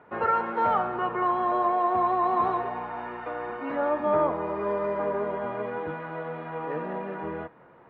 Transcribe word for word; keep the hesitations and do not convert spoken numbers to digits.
Profondo blu, io volo.